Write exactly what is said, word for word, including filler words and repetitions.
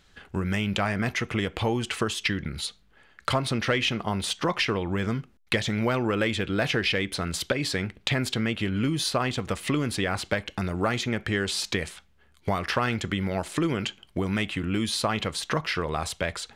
remain diametrically opposed for students. Concentration on structural rhythm, getting well-related letter shapes and spacing, tends to make you lose sight of the fluency aspect and the writing appears stiff, while trying to be more fluent will make you lose sight of structural aspects